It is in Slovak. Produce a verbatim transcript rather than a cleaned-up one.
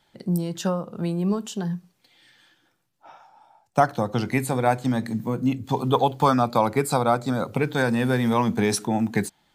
niečo výnimočné? Takto, akože keď sa vrátime, odpoviem na to, ale keď sa vrátime, preto ja neverím veľmi prieskumom, keď